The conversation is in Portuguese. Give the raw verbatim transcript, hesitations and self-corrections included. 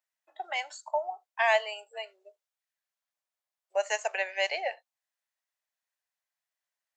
muito menos com aliens ainda. Você sobreviveria?